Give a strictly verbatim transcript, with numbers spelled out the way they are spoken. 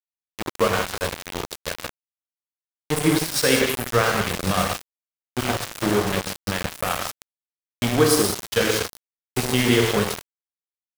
you run out of energy altogether. If he was to save it from drowning in the mud, he had to coordinate his men fast. He whistled to Joseph, his newly appointed